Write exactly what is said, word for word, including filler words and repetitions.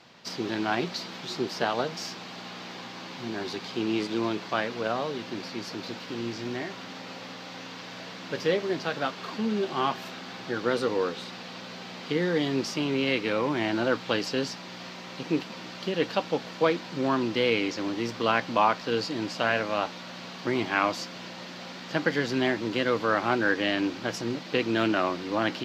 tonight for some salads. And our zucchini's doing quite well. You can see some zucchinis in there. But today we're going to talk about cooling off your reservoirs. Here in San Diego and other places, you can get a couple quite warm days, and with these black boxes inside of a greenhouse, temperatures in there can get over one hundred, and that's a big no-no. You want to keep